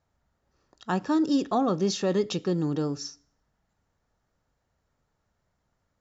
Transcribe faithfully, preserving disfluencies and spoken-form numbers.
I can't eat all of this Shredded Chicken Noodles